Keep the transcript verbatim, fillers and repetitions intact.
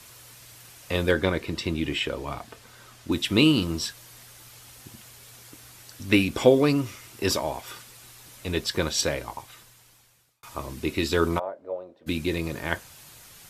and they're going to continue to show up, which means the polling is off, and it's going to stay off um, because they're not going to be getting an act